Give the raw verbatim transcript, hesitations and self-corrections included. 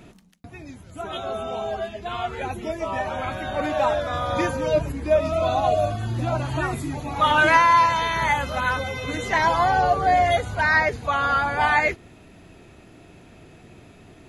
We are going there, we are coming back. This road today is for us. Do you understand? Forever, we shall always fight for right.